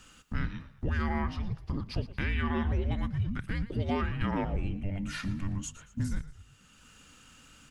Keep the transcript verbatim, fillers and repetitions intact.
Bu yararcılık da çok en yararlı olama değil de en kolay yararlı olduğunu düşündüğümüz, bizi